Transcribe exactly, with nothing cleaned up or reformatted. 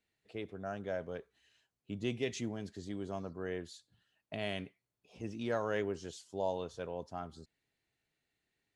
K per nine guy, but he did get you wins because he was on the Braves, and his E R A was just flawless at all times.